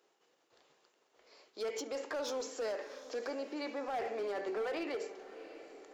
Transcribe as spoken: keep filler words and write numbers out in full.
я тебе скажу сэр только не перебивать меня договорились